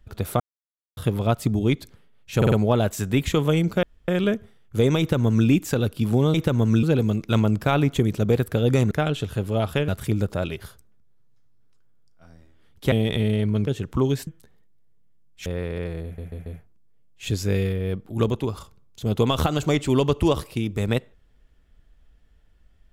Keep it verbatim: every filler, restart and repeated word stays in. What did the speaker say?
כתפה חברה ציבורית שאמורה להצדיק שווים כאלה, ואם היית ממליץ על הכיוון, היית ממליץ למנכ"לית שמתלבטת כרגע עם מנכ"ל של חברה אחרת, להתחיל את התהליך. כי המנכ"ל של פלוריס, שזה, הוא לא בטוח. זאת אומרת, הוא אמר חד משמעית שהוא לא בטוח, כי באמת,